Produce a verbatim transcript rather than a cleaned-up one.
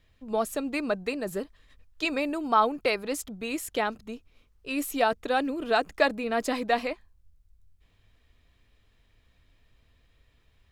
ਮੌਸਮ ਦੇ ਮੱਦੇਨਜ਼ਰ, ਕੀ ਮੈਨੂੰ ਮਾਊਂਟ ਐਵਰੈਸਟ ਬੇਸ ਕੈਂਪ ਦੀ ਇਸ ਯਾਤਰਾ ਨੂੰ ਰੱਦ ਕਰ ਦੇਣਾ ਚਾਹੀਦਾ ਹੈ?